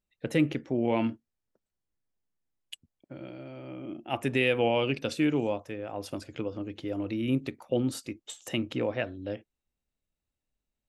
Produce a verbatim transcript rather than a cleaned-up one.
jag tänker på uh, att det var, ryktas ju då att det är allsvenska klubbar som rycker igen, och det är inte konstigt, tänker jag heller.